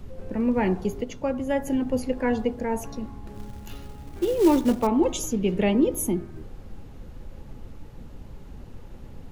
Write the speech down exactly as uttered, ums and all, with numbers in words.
Промываем кисточку обязательно после каждой краски. И можно помочь себе границы